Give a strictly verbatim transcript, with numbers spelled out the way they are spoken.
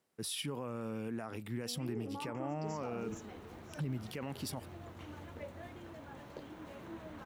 sur euh, la régulation des médicaments, euh, les médicaments qui sont